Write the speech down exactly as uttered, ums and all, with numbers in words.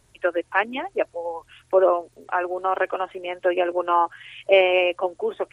de España, ya por, por algunos reconocimientos y algunos eh, concursos